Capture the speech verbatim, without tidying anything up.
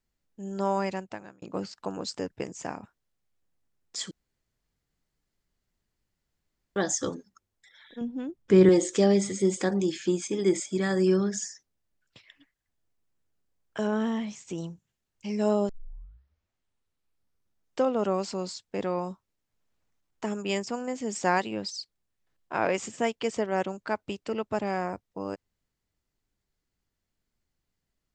No eran tan amigos como usted pensaba. Su razón. Ujú. Pero es que a veces es tan difícil decir adiós. Ay, sí. Los dolorosos, pero también son necesarios. A veces hay que cerrar un capítulo para poder